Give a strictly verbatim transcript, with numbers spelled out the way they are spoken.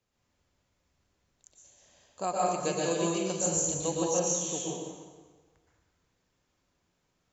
как приготовить константинопольский суп